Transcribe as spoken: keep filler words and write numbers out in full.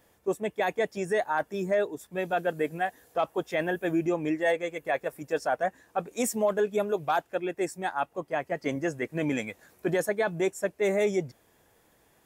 तो उसमें क्या क्या चीज़ें आती है उसमें अगर देखना है तो आपको चैनल पे वीडियो मिल जाएगा कि क्या क्या फीचर्स आता है। अब इस मॉडल की हम लोग बात कर लेते हैं, इसमें आपको क्या क्या चेंजेस देखने मिलेंगे। तो जैसा कि आप देख सकते हैं ये